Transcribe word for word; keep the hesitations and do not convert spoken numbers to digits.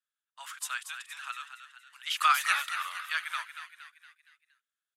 Aufgezeichnet in Halle. Und ich war ein... Ja, ja, genau.